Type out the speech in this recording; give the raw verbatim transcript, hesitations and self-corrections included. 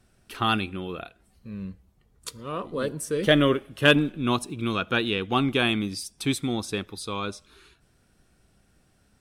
Can't ignore that. Mm. All right, wait and see. Cannot, cannot ignore that. But yeah, one game is too small a sample size.